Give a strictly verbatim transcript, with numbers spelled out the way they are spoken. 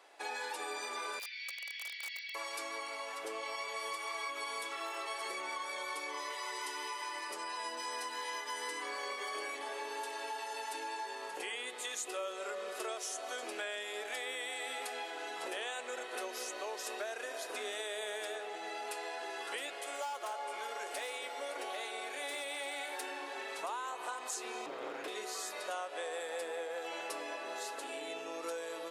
Hítist öðrum þröstum meiri, þenur brjóst og sperrir stél. Vill að allur heimur heyri, hvað hann syngur listavel.